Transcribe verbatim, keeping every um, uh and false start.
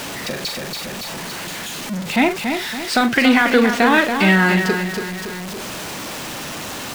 Okay, so I'm pretty happy with that, and